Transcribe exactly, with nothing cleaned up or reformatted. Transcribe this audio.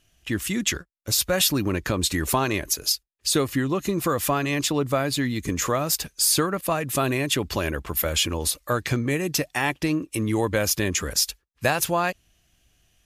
your future, especially when it comes to your finances. So if you're looking for a financial advisor you can trust, certified financial planner professionals are committed to acting in your best interest. That's why